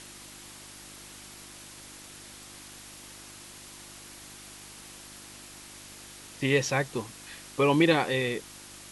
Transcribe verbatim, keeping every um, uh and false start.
Sí, exacto. Pero mira, eh,